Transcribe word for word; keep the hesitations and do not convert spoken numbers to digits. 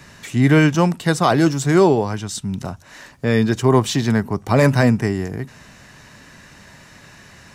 뒤를 좀 캐서 알려주세요 하셨습니다. 예, 이제 졸업 시즌에 곧 발렌타인데이에